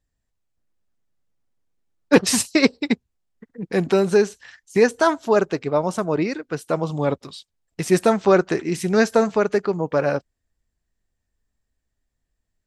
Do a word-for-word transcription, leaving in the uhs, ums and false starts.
Sí. Entonces, si es tan fuerte que vamos a morir, pues estamos muertos. Y si es tan fuerte, y si no es tan fuerte como para